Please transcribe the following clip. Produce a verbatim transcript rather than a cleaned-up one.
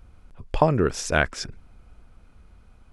a ponderous Saxon.